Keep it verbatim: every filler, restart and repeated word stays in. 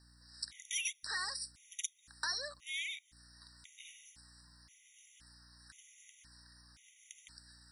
Pass. Are you?